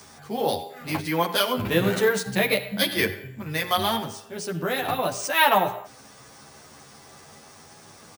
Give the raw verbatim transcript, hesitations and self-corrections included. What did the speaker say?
Cool. Do you want that one? Villagers, take it. Thank you. I'm going to name my llamas. There's some bread. Oh, a saddle.